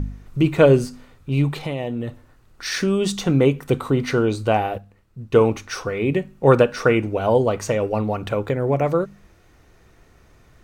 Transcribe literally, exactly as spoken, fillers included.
because you can choose to make the creatures that don't trade or that trade well, like say a one one token or whatever,